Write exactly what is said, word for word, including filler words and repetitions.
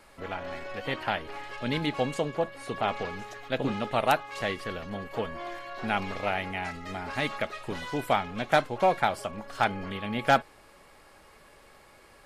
เวลาในประเทศไทยวันนี้มีผมทรงพจน์สุภาผลและคุณนพรัตน์ชัยเฉลิมมงคลนำรายงานมาให้กับคุณผู้ฟังนะครับหัวข้อข่าวสำคัญมีดังนี้ครับ